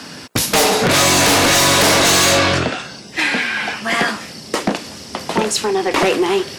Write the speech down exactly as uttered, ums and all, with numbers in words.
Well, thanks for another great night.